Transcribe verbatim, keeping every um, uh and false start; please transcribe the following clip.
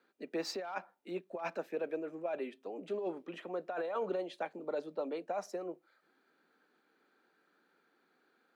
I P C A e quarta-feira vendas no varejo. Então, de novo, política monetária é um grande destaque no Brasil também, está sendo